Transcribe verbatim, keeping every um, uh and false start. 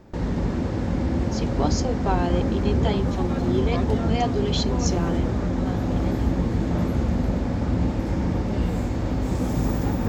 Si può osservare in età infantile o pre-adolescenziale.